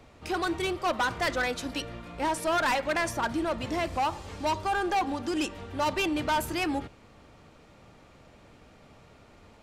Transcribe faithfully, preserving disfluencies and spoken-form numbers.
मुख्यमंत्री बार्ता जणाइछन्ति। एहासह रायगड़ा स्वाधीन विधायक मकरंद मुदुली नवीन निवास रे